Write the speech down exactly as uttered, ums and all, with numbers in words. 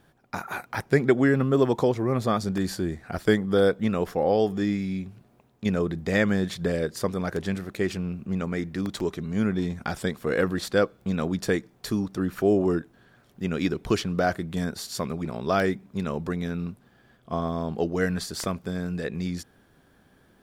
I, I think that we're in the middle of a cultural renaissance in D C. I think that, you know, for all the, you know, the damage that something like a gentrification, you know, may do to a community, I think for every step, you know, we take two, three forward, you know, either pushing back against something we don't like, you know, bringing um, awareness to something that needs